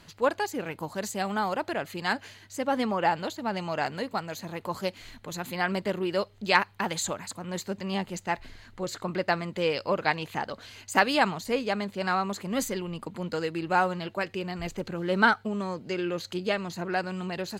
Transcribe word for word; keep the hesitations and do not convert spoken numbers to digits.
puertas y recogerse a una hora, pero al final se va demorando, se va demorando y cuando se recoge, pues al final mete ruido ya a deshoras, cuando esto tenía que estar pues completamente organizado. Sabíamos, ¿eh? ya mencionábamos que no es el único punto de Bilbao en el cual tienen este problema, uno de los que ya hemos hablado en numerosas